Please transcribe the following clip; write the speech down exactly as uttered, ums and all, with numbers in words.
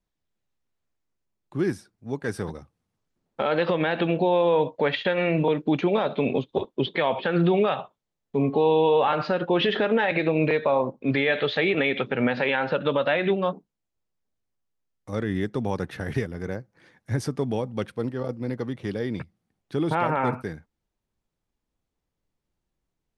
Quiz वो कैसे होगा? अ, देखो, मैं तुमको क्वेश्चन बोल पूछूंगा, तुम उसको उसके ऑप्शंस दूंगा। तुमको आंसर कोशिश करना है कि तुम दे पाओ। दिया तो सही, नहीं तो फिर मैं सही आंसर तो बता ही दूंगा। अरे ये तो बहुत अच्छा आइडिया लग रहा है। ऐसे तो बहुत बचपन के बाद मैंने कभी खेला ही नहीं। चलो हाँ स्टार्ट हाँ। करते हैं।